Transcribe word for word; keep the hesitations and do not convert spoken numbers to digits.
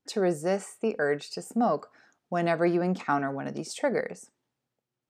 to resist the urge to smoke whenever you encounter one of these triggers.